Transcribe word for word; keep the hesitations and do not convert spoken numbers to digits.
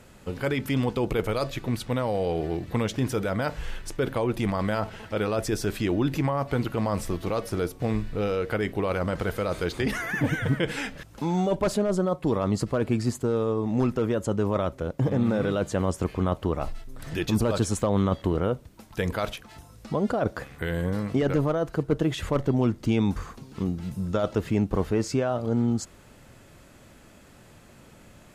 Care e filmul tău preferat? Și cum spunea o cunoștință de-a mea, sper ca ultima mea relație să fie ultima, pentru că m-am săturat să le spun uh, care e culoarea mea preferată, știi? Mă pasionează natura. Mi se pare că există multă viață adevărată mm. în relația noastră cu natura. Deci îmi place, place să stau în natură. Te încarci? Mă încarc. E, e adevărat că petrec și foarte mult timp, dată fiind profesia, în